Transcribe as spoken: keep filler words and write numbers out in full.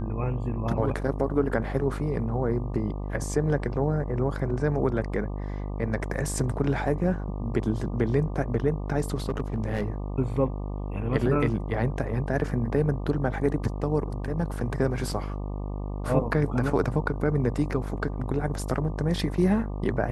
اللي هو انزل هو وهروح. الكتاب برضو اللي كان حلو فيه ان هو ايه بيقسم لك اللي هو اللي هو خل- زي ما اقول لك كده، انك تقسم كل حاجه بال... باللي انت باللي انت عايز توصله في النهايه. بالظبط، يعني ال... مثلا. ال... يعني انت يعني انت عارف ان دايما طول ما الحاجه دي بتتطور قدامك فانت كده ماشي صح. اه فكك ده فك- فانا ده فكك بقى من النتيجه وفكك من كل حاجه، بس طالما انت ماشي فيها يبقى